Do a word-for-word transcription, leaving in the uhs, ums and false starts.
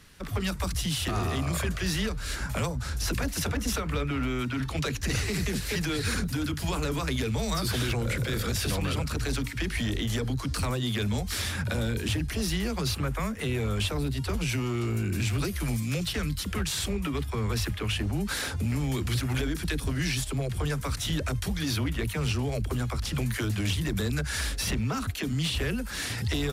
La première partie, ah. et il nous fait le plaisir. Alors, ça n'a pas, pas été simple hein, de, le, de le contacter et puis de, de, de pouvoir l'avoir également. Hein. Ce sont des gens occupés. Euh, ce sont des gens très très occupés, puis il y a beaucoup de travail également. Euh, j'ai le plaisir ce matin, et euh, chers auditeurs, je, je voudrais que vous montiez un petit peu le son de votre récepteur chez vous. Nous, vous, vous l'avez peut-être vu justement en première partie à Pouglézo, il y a quinze jours, en première partie donc de Gilles Eben. C'est Marc Michel. Et